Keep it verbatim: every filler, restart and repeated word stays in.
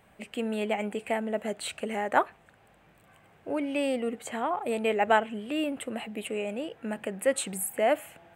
الكميه اللي عندي كامله بهذا الشكل هذا، واللي لولبتها يعني العبار اللي نتوما حبيتو يعني ما كتزادش بزاف